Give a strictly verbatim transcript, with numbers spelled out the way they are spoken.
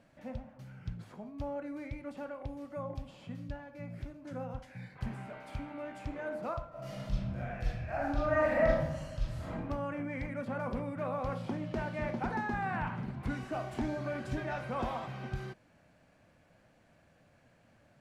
손머리 위로 자랑으로 신나게 흔들어 춤을 추면서 노래해. 손머리 위로 자랑으로 신나게 가자. 춤을 추면서